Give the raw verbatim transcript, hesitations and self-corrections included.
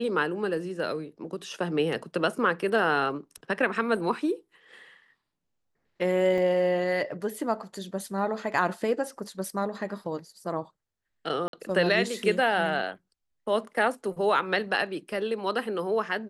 لي معلومة لذيذة قوي ما كنتش فاهماها، كنت بسمع كده. فاكرة محمد محي؟ أه بصي، ما كنتش بسمع له حاجة، عارفاه بس كنتش بسمع له حاجة خالص بصراحة. اه طلع لي فماليش كده فيه. مم. بودكاست وهو عمال بقى بيتكلم، واضح ان هو حد